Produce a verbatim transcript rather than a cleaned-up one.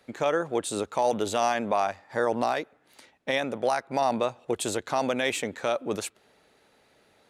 Cutter, which is a call designed by Harold Knight, and the Black Mamba, which is a combination cut with a